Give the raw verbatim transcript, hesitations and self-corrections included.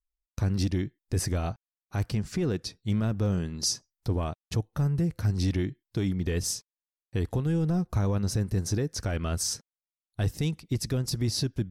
感じるですが、I can feel it in my bones とは直感で感じるという意味です。このような会話のセンテンスで使えます。I think it's going to be super